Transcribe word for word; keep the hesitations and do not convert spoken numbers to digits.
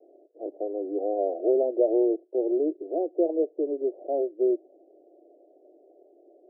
Donc on aura Roland Garros pour les internationaux de France de